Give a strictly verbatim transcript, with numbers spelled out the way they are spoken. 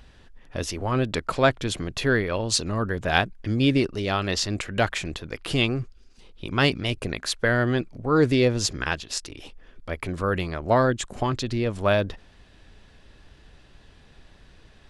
as he wanted to collect his materials in order that, immediately on his introduction to the king, he might make an experiment worthy of his majesty by converting a large quantity of lead